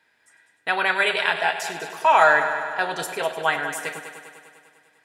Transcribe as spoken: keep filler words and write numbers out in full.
Now when I'm ready to add that to the card, I will just peel up the liner and stick with